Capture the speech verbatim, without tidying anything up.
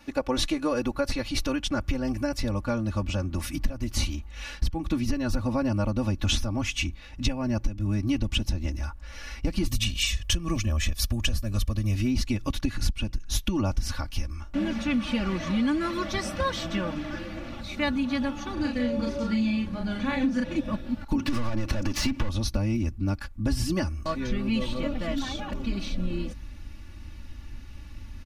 Języka polskiego, edukacja historyczna, pielęgnacja lokalnych obrzędów i tradycji. Z punktu widzenia zachowania narodowej tożsamości działania te były nie do przecenienia. Jak jest dziś? Czym różnią się współczesne gospodynie wiejskie od tych sprzed stu lat z hakiem? No czym się różni? No nowoczesnością. Świat idzie do przodu, te gospodynie podążają za nią. Kultywowanie tradycji pozostaje jednak bez zmian. Oczywiście też pieśni.